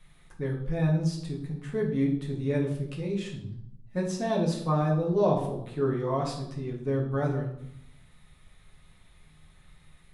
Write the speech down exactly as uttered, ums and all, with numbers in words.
their pens to contribute to the edification and satisfy the lawful curiosity of their brethren.